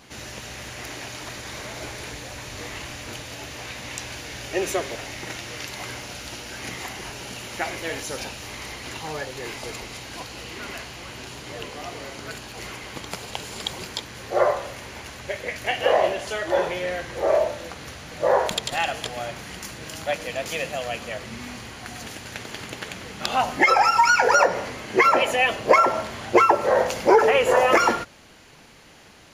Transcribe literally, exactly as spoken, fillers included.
In the circle. Got it there in the circle. All right, here in the circle. In the circle here. Atta boy. Right there. Now give it hell right there. Oh. Hey, Sam. Hey, Sam.